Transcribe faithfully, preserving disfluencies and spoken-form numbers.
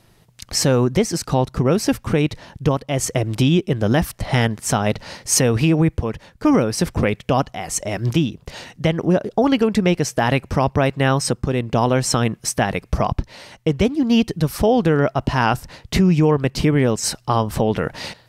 So this is called corrosivecrate.smd in the left hand side. So here we put corrosivecrate.smd. Then we're only going to make a static prop right now, so put in dollar sign static prop. And then you need the folder a path to your materials um, folder.